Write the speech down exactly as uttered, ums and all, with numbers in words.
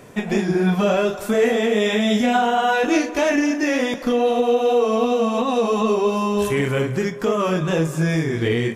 दिल वक्फे यार कर देखो, खिरद को नजरे